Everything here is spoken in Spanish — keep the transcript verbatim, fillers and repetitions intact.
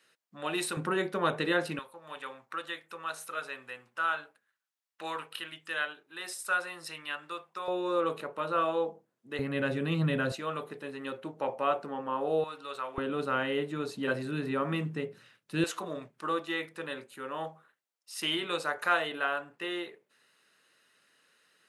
como listo, un proyecto material, sino como ya un proyecto más trascendental, porque literal le estás enseñando todo lo que ha pasado de generación en generación, lo que te enseñó tu papá, tu mamá, vos, los abuelos a ellos y así sucesivamente. Entonces es como un proyecto en el que uno sí lo saca adelante